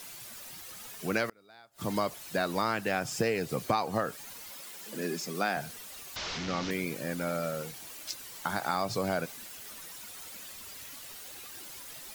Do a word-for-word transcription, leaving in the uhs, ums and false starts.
whenever the laugh come up, that line that I say is about her. And it's a laugh. You know what I mean? And uh, I, I also had a